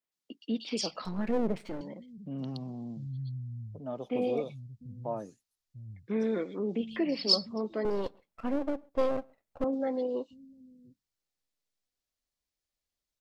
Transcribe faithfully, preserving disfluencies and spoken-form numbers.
い位置が変わるんですよね。うーん。なるほど。はい。うん、びっくりします、本当に。体ってこんなに